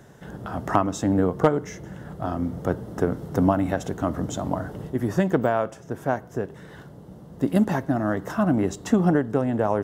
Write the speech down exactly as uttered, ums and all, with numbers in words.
uh, promising new approach, um, but the, the money has to come from somewhere. If you think about the fact that the impact on our economy is two hundred billion dollars